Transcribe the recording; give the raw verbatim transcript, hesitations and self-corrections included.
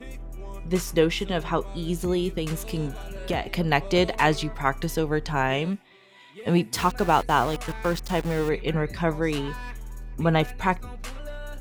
this notion of how easily things can get connected as you practice over time. And we talk about that, like the first time we were in recovery, when I practiced